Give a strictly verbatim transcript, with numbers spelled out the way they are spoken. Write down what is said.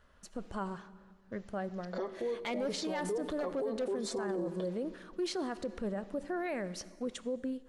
It's Papa, replied Margaret, and if she has to put up with a different style of living, we shall have to put up with her airs, which will be